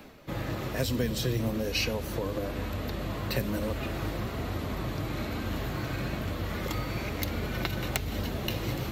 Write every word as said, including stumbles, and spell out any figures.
It hasn't been sitting on their shelf for about ten minutes.